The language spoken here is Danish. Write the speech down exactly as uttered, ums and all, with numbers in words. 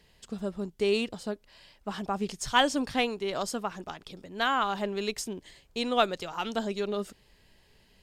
skulle have været på en date, og så var han bare virkelig træls omkring det, og så var han bare en kæmpe nar, og han ville ikke sådan indrømme, at det var ham, der havde gjort noget.